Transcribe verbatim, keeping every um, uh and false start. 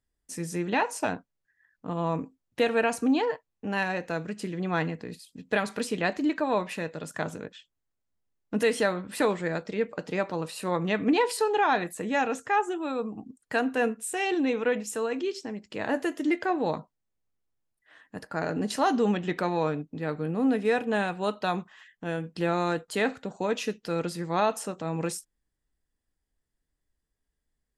заявляться. Первый раз мне на это обратили внимание, то есть прям спросили, а ты для кого вообще это рассказываешь? Ну, то есть я все уже отреп, отрепала, все. Мне, мне все нравится. Я рассказываю, контент цельный, вроде все логично. Они такие, а это ты для кого? Я такая, начала думать, для кого. Я говорю, ну, наверное, вот там для тех, кто хочет развиваться, там, расти.